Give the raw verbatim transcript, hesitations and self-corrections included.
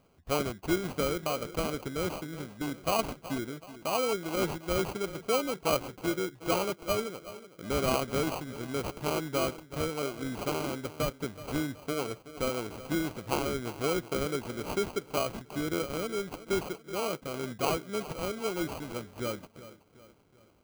Upon Tuesday by the county commission of the prosecutor, following the resignation of the former prosecutor, Donna Taylor. Amid allegations of misconduct, Taylor resigned effective June fourth. Taylor is accused of hiring a boyfriend as an assistant prosecutor and insufficient work on indictments and releases of judgment.